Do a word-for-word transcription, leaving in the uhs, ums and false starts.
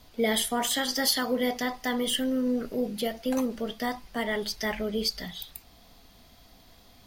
Les forces de seguretat també són un objectiu important per als terroristes.